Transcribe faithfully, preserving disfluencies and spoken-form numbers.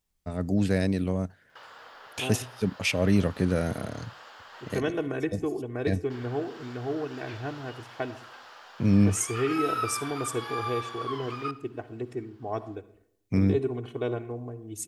عجوزة يعني، اللي هو تحس آه. تبقى شعريرة كده وكمان يعني. لما قالت له لما قالت له ان هو ان هو اللي الهمها في الحل. امم. بس هي بس هم ما صدقوهاش وقالوا لها ان انت اللي حليتي المعادله، اللي امم. قدروا من خلالها ان هم